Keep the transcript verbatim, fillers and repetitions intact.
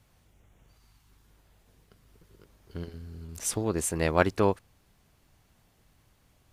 うーん、そうですね。割と